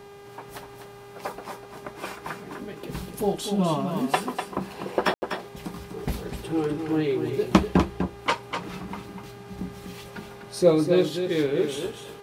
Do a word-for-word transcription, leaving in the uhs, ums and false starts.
Make it full size. First time playing with it. So, so this, this is